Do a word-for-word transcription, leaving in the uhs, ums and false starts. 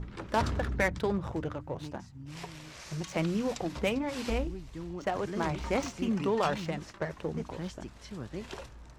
tachtig per ton goederen kosten. En met zijn nieuwe containeridee zou het maar zestien dollarcent per ton kosten.